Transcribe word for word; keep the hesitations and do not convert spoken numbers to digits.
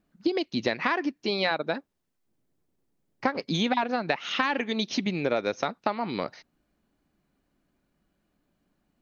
Yemek yiyeceksin. Her gittiğin yerde. Kanka iyi versen de her gün iki bin lira desen, tamam mı?